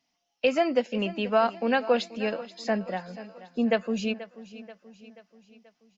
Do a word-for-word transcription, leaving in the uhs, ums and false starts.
És en definitiva una qüestió central, indefugible.